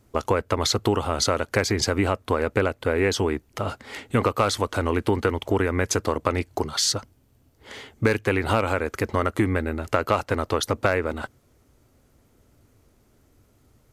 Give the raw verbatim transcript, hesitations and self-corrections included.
koettamassa turhaan saada käsinsä vihattua ja pelättyä jesuittaa, jonka kasvot hän oli tuntenut kurjan metsätorpan ikkunassa. Bertelin harharetket noina kymmenenä tai kahtenatoista päivänä